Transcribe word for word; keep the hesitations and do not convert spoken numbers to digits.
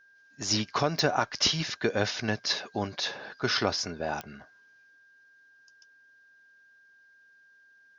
Sie konnte aktiv geöffnet und geschlossen werden.